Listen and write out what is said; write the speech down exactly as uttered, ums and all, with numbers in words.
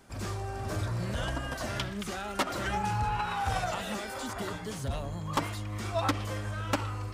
Nine times out of ten, our hearts just get dissolved.